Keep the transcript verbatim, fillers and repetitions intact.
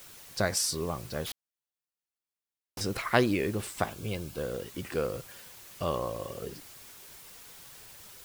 在失望，在其实它也有一个反面的一个呃